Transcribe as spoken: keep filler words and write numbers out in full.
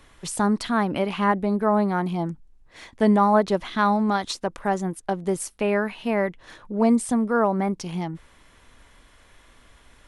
For some time it had been growing on him. The knowledge of how much the presence of this fair-haired, winsome girl meant to him.